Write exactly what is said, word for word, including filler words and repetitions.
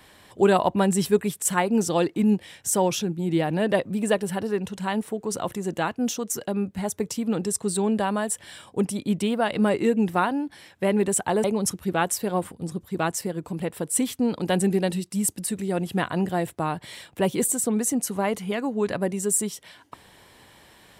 oder ob man sich wirklich zeigen soll in Social Media. Ne? Da, wie gesagt, das hatte den totalen Fokus auf diese Datenschutzperspektiven ähm, und Diskussionen damals. Und die Idee war immer, irgendwann werden wir das alles zeigen, unsere Privatsphäre auf unsere Privatsphäre komplett verzichten. Und dann sind wir natürlich diesbezüglich auch nicht mehr angreifbar. Vielleicht ist es so ein bisschen zu weit hergeholt, aber dieses sich